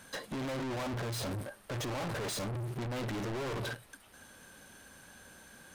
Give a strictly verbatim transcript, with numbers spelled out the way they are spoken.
You may be one person, but to one person, you may be the world.